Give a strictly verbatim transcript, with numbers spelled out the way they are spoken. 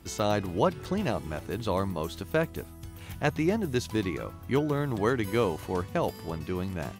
Decide what cleanout methods are most effective. At the end of this video, you'll learn where to go for help when doing that.